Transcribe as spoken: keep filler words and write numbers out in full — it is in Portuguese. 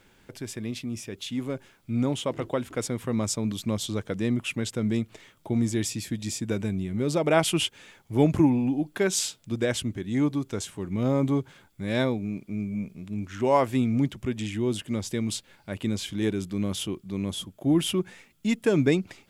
Excelente iniciativa, não só para a qualificação e formação dos nossos acadêmicos, mas também como exercício de cidadania. Meus abraços vão para o Lucas, do décimo período, está se formando, né? um, um, um jovem muito prodigioso que nós temos aqui nas fileiras do nosso, do nosso curso. E também